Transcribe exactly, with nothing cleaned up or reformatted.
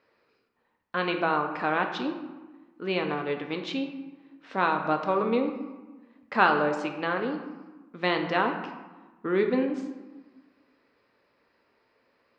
Annibale Carracci, Leonardo da Vinci, Fra Bartolomeo, Carlo Signani, Van Dyck, Rubens,